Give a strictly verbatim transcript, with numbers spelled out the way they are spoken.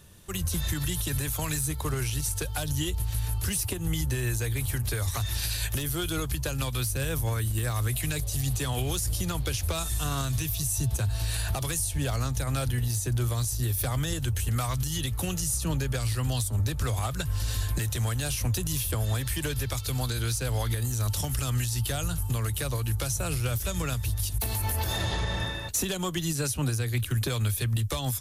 Politique publique et défend les écologistes alliés plus qu'ennemis des agriculteurs. Les vœux de l'hôpital Nord de Sèvres hier avec une activité en hausse qui n'empêche pas un déficit. À Bressuire, l'internat du lycée de Vincy est fermé depuis mardi. Les conditions d'hébergement sont déplorables. Les témoignages sont édifiants. Et puis le département des Deux-Sèvres organise un tremplin musical dans le cadre du passage de la flamme olympique. Si la mobilisation des agriculteurs ne faiblit pas en